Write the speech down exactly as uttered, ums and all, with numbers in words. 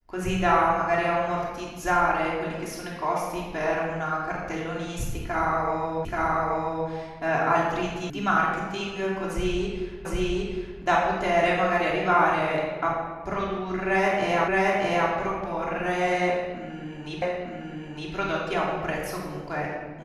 così da magari ammortizzare quelli che sono i costi per una cartellonistica o, o eh, altri tipi di marketing, così, così da poter magari arrivare a produrre e a, e a proporre mh, i, mh, i prodotti a un prezzo comunque